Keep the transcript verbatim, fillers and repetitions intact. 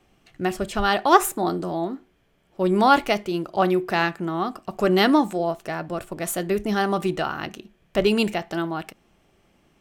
Mert hogyha már azt mondom, hogy marketing anyukáknak, akkor nem a Wolf Gábor fog eszedbe jutni, hanem a Vida Ági. Pedig mindketten a marketing.